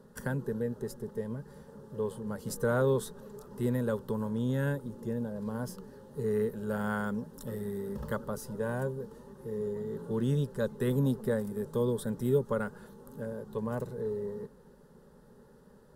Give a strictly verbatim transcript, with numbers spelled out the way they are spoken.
tajantemente este tema. Los magistrados tienen la autonomía y tienen además eh, la eh, capacidad eh, jurídica, técnica y de todo sentido para eh, tomar eh,